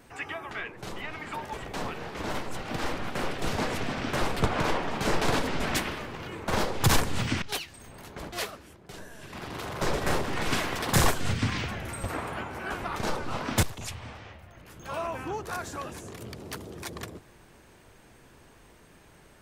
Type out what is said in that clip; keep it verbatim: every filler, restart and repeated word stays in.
Together, men. The enemy's almost won. Oh, guter Schuss!